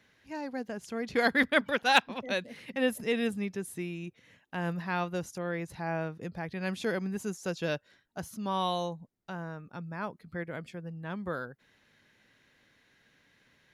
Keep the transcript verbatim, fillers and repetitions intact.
Yeah, I read that story too. I remember that one. And it's, it is neat to see um, how those stories have impacted. And I'm sure, I mean, this is such a, a small um, amount compared to, I'm sure, the number